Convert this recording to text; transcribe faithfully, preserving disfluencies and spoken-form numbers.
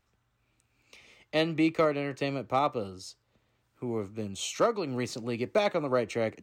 N B Card Entertainment Papas, who have been struggling recently, get back on the right track.